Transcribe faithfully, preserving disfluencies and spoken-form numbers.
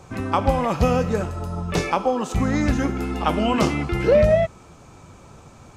I wanna hug you, I wanna squeeze you, I wanna